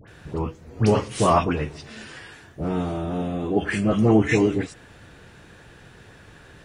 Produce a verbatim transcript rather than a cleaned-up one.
Вот, творца, блядь. В общем, одного человека